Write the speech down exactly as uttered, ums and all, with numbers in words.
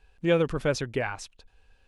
The other professor gasped.